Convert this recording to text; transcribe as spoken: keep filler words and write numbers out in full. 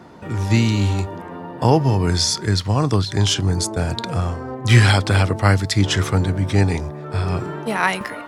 The oboe is, is one of those instruments that um, you have to have a private teacher from the beginning. Uh, Yeah, I agree.